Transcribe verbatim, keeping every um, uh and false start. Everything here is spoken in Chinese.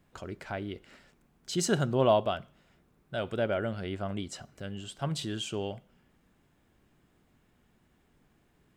考虑开业。其实很多老板，那我不代表任何一方立场，但是他们其实说，